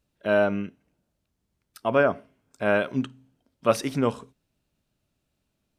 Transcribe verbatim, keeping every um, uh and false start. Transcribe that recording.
Ähm, aber ja, äh, und was ich noch